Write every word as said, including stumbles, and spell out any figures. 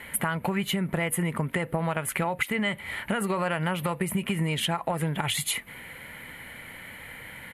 Stankovićem, predsjednikom te pomoravske opštine, razgovara naš dopisnik iz Niša Ozren Rašić.